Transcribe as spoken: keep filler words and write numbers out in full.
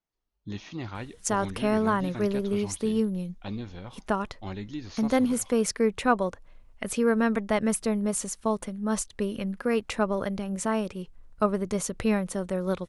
South Carolina really leaves the Union, he thought, and then his face grew troubled as he remembered that Mister and Missus Fulton must be in great trouble and anxiety over the disappearance of their little